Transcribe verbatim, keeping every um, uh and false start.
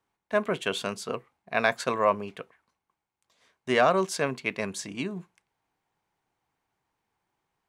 temperature sensor, and accelerometer. The R L seventy-eight M C U